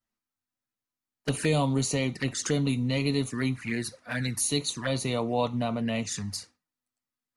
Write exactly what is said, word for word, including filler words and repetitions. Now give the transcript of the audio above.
The film received extremely negative reviews, earning six Razzie Award nominations.